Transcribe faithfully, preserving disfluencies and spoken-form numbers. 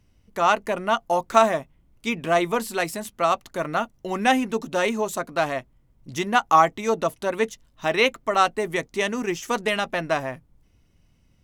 ਕਾਰ ਕਰਨਾ ਔਖਾ ਹੈ ਕਿ ਡਰਾਈਵਰਜ਼ ਲਾਇਸੈਂਸ ਪ੍ਰਾਪਤ ਕਰਨਾ ਓਨਾ ਹੀ ਦੁਖਦਾਈ ਹੋ ਸਕਦਾ ਹੈ ਜਿੰਨਾ ਆਰ ਟੀ ਓ ਦਫ਼ਤਰ ਵਿੱਚ ਹਰੇਕ ਪੜਾਅ 'ਤੇ ਵਿਅਕਤੀਆਂ ਨੂੰ ਰਿਸ਼ਵਤ ਦੇਣਾ ਪੈਂਦਾ ਹੈ।